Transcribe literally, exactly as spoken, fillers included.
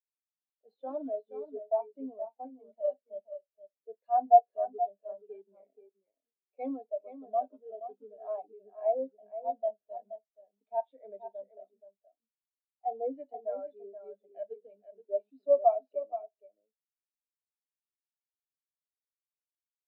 Astronomers use refracting and reflecting telescopes with convex lenses and concave mirrors. Cameras that work remarkably like the human eye use an iris and convex lens to capture images on film. And laser technology is used in everything from dress-restore bar scanners